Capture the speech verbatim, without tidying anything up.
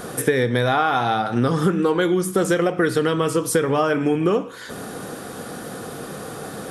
Este, me da, no, no me gusta ser la persona más observada del mundo,